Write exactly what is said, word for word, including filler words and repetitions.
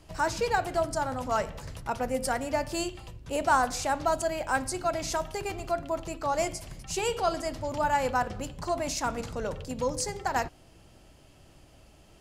ফাঁসির আবেদন জানানো হয়। আপনাদের জানিয়ে রাখি, এবার শ্যামবাজারে আরজি করের সব থেকে নিকটবর্তী কলেজ, সেই কলেজের পড়ুয়ারা এবার বিক্ষোভে সামিল হলো। কি বলছেন তারা?